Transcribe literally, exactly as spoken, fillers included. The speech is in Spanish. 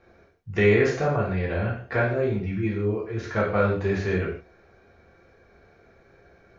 De esta manera, cada individuo es capaz de ser